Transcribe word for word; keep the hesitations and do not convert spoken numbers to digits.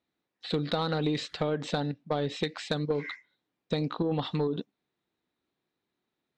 Sultan Ali's third son by Sikh Sambhog, Tengku Mahmud.